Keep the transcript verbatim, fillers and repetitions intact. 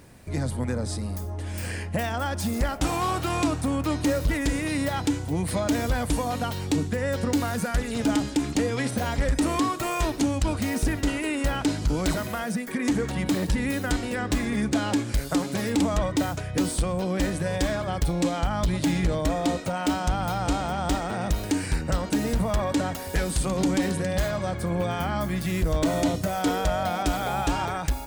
E responder assim: ela tinha tudo, tudo que eu queria. Por fora ela é foda, por dentro mais ainda. Eu estraguei tudo por burrice minha. Coisa mais incrível que perdi na minha vida. Não tem volta, eu sou ex dela, atual idiota. Não tem volta, eu sou ex dela, atual idiota.